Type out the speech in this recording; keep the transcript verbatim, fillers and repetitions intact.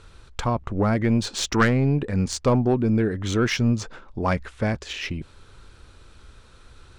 Topped wagons strained and stumbled in their exertions like fat sheep.